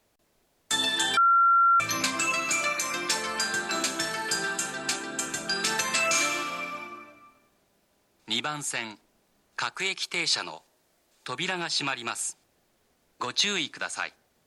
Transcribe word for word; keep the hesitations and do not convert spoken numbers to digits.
にばん線各駅停車の扉が閉まります。ご注意ください。